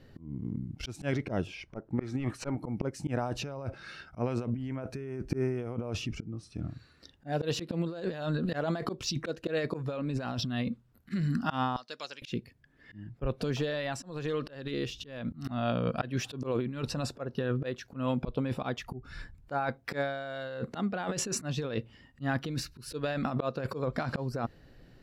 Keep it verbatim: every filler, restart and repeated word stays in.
přesně jak říkáš, pak my s ním chceme komplexní hráče, ale, ale zabíjíme ty, ty jeho další přednosti. No. Já tady ještě k tomuhle, já, já dám jako příklad, který je jako velmi zářnej, a to je Patrik Schick. Protože já jsem ho zažil tehdy ještě, ať už to bylo v juniorce na Spartě, v Bčku nebo potom i v Ačku, tak tam právě se snažili nějakým způsobem, a byla to jako velká kauza,